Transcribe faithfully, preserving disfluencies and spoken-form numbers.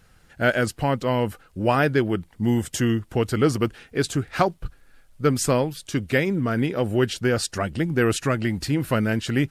uh, as part of why they would move to Port Elizabeth is to help themselves to gain money, of which they are struggling. They're a struggling team financially.